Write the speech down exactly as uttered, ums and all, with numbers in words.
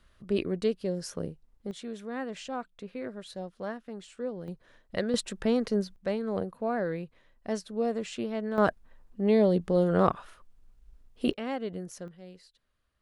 beat ridiculously, and she was rather shocked to hear herself laughing shrilly at Mister Panton's banal inquiry as to whether she had not nearly blown off. He added in some haste,